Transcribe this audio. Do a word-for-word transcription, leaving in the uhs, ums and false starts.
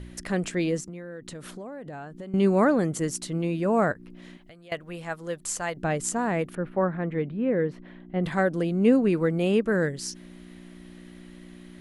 This country is nearer to Florida than New Orleans is to New York, and yet we have lived side by side for four hundred years and hardly knew we were neighbors.